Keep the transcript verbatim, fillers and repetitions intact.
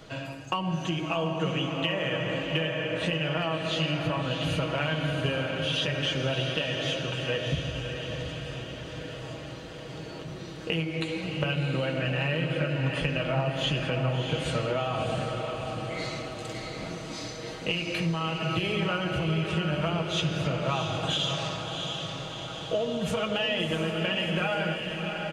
Anti-autoritair, de generatie van het verruimde seksualiteitsbegrip. Ik ben door mijn eigen generatiegenoten verraden. Ik maak deel uit van die generatie verraaders. Onvermijdelijk ben ik daar